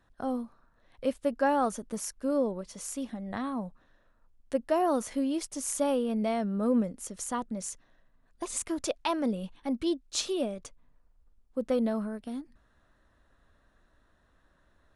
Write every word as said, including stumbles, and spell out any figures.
Oh, if the girls at the school were to see her now, the girls who used to say in their moments of sadness, "Let us go to Emily and be cheered," would they know her again?